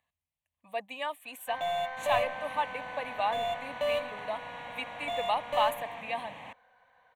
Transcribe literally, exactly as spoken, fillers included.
ਵਧੀਆਂ ਫੀਸਾਂ ਸ਼ਾਇਦ ਤੁਹਾਡੇ ਪਰਿਵਾਰ ਉੱਤੇ ਬੇਲੋੜਾ ਵਿੱਤੀ ਦਬਾਅ ਪਾ ਸਕਦੀਆਂ ਹਨ।